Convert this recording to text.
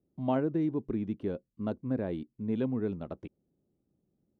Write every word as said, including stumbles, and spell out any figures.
മഴദൈവപ്രീതിക്ക് നഗ്നരായി നിലമുഴൽ നടത്തി.